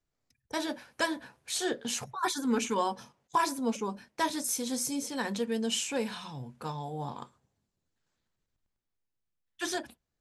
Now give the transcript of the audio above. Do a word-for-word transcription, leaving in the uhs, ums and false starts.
但是但是是是话是这么说，话是这么说，但是其实新西兰这边的税好高啊，就是